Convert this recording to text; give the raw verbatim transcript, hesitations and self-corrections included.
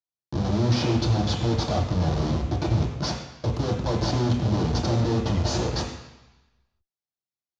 The new Showtime sports documentary, The Kings, appeared on series premieres Sunday, June sixth.